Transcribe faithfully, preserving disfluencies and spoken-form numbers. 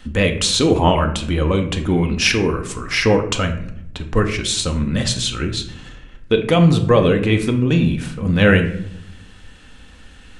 begged so hard to be allowed to go on shore for a short time to purchase some necessaries that Gum's brother gave them leave on their